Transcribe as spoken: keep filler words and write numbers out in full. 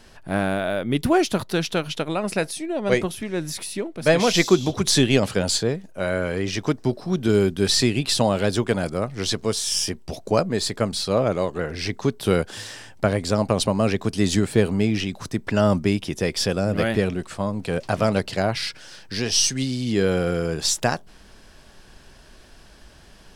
Euh, mais toi, je te, je te, je te relance là-dessus là, avant oui. de poursuivre la discussion. Parce ben que moi, je... j'écoute beaucoup de séries en français euh, et j'écoute beaucoup de, de séries qui sont à Radio-Canada. Je ne sais pas si c'est pourquoi, mais c'est comme ça. Alors, euh, j'écoute, euh, par exemple, en ce moment, j'écoute Les Yeux fermés. J'ai écouté Plan B, qui était excellent, avec ouais. Pierre-Luc Funk, euh, avant le crash. Je suis euh, Stat.